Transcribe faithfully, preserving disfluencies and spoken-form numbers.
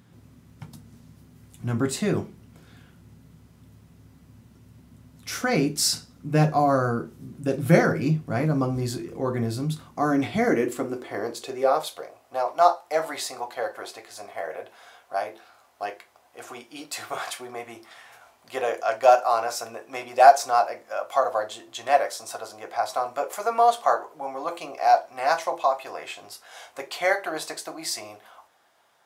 Number two, traits that are that vary, right, among these organisms are inherited from the parents to the offspring. Now, not every single characteristic is inherited, right? Like if we eat too much, we maybe get a, a gut on us, and maybe that's not a, a part of our g genetics, and so it doesn't get passed on. But for the most part, when we're looking at natural populations, the characteristics that we see